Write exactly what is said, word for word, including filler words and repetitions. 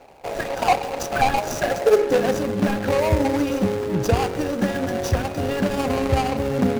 There's a black hole darker than the chocolate of a robin.